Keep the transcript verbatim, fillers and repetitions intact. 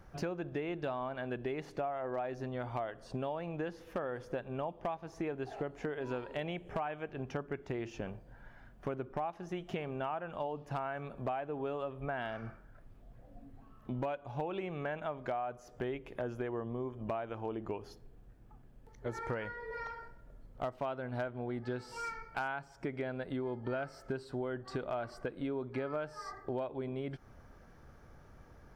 till the day dawn and the day star arise in your hearts, knowing this first, that no prophecy of the Scripture is of any private interpretation. For the prophecy came not in old time by the will of man, but holy men of God spake as they were moved by the Holy Ghost. Let's pray. Our Father in heaven, we just ask again that you will bless this word to us, that you will give us what we need.